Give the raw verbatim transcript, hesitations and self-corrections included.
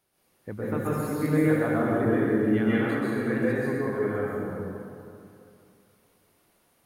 È abbastanza simile all'arte del Lignano, solo che nel resto è una foto.